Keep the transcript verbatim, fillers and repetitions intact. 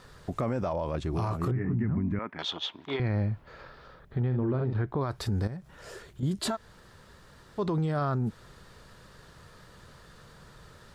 국감에 나와가지고 아, 이게, 이게 문제가 됐었습니다. 예, 굉장히 논란이 될 것 같은데 이 차 동의안